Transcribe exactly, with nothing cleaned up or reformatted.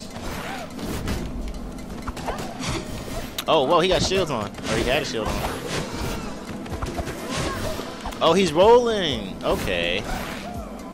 Oh, whoa, he got shields on. Or he had a shield on. Oh, he's rolling. Okay.